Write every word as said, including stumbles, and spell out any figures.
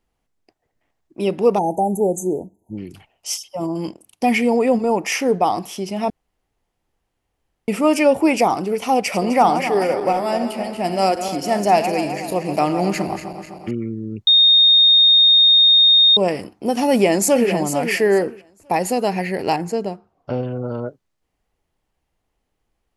也不会把它当坐骑。嗯，行，但是又又没有翅膀，体型还。你说这个会长，就是他的成长是完完全全的体现在这个影视作品当中，是吗？嗯，对，那它的颜色是什么呢？是白色的还是蓝色的？呃，